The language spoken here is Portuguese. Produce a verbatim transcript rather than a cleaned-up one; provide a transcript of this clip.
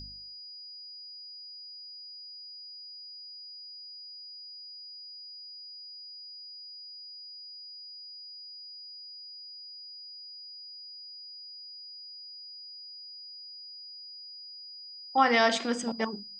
Olha, eu acho que você me deu.